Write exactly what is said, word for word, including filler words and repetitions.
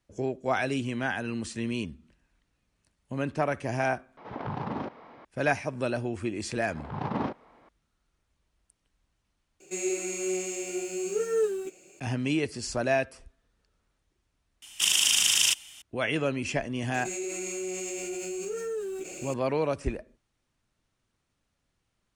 وعليهما على المسلمين، ومن تركها فلا حظ له في الإسلام. أهمية الصلاة وعظم شأنها وضرورة